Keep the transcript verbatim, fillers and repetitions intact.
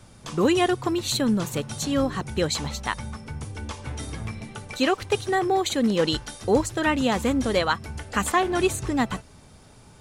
ロイヤルコミッションの設置を発表しました。記録的な猛暑によりオーストラリア全土では火災のリスクが高い